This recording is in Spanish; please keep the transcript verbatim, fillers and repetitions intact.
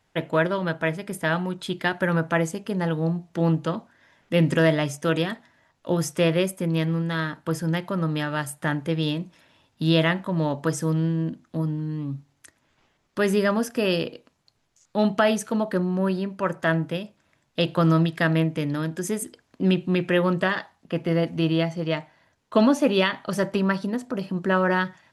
recuerdo, me parece que estaba muy chica, pero me parece que en algún punto dentro de la historia ustedes tenían una, pues una economía bastante bien y eran como pues un, un, pues digamos que un país como que muy importante económicamente, ¿no? Entonces, mi, mi pregunta que te de- diría sería, ¿cómo sería? O sea, ¿te imaginas, por ejemplo, ahora